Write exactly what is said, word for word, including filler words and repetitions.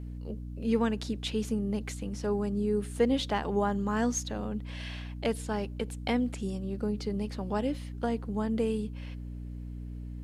you want to keep chasing the next thing. So when you finish that one milestone, it's like it's empty and you're going to the next one. What if like one day